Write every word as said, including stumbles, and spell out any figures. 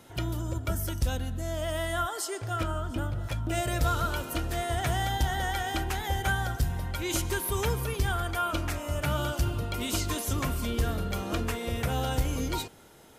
तू बस कर दे आशिकाना तेरे वास्ते मेरा इश्क सूफियाना, मेरा इश्क सूफियाना।